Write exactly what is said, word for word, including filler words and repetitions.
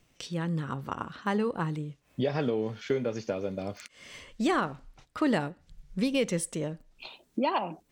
Kianawa. Hallo Ali. Ja, hallo. Schön, dass ich da sein darf. Ja, Kulla, wie geht es dir? Ja,